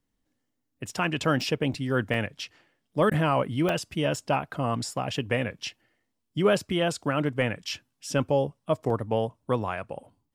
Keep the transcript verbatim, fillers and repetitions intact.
It's time to turn shipping to your advantage. Learn how at usps.com slash advantage. U S P S Ground Advantage. Simple, affordable, reliable.